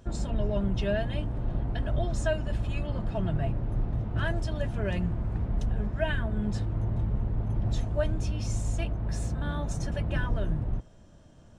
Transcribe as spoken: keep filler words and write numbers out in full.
on a long journey, and also the fuel economy. I'm delivering around twenty-six miles to the gallon.